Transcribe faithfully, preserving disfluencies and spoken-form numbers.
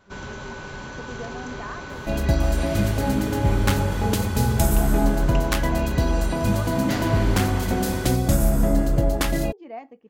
Você podia mandar. Direta aqui